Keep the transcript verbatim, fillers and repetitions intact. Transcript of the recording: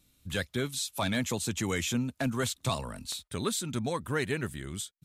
objectives, financial situation, and risk tolerance. To listen to more great interviews,